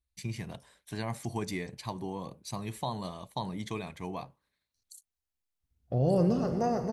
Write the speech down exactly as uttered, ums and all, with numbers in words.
清闲的，再加上复活节，差不多相当于放了放了一周两周吧。哦，那那那